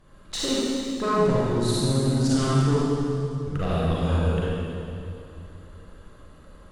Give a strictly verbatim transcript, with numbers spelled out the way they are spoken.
Take bubbles for example. Bubbles.